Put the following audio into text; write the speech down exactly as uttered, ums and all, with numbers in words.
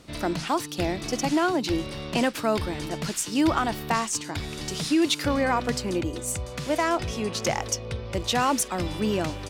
From healthcare to technology, in a program that puts you on a fast track to huge career opportunities without huge debt. The jobs are real,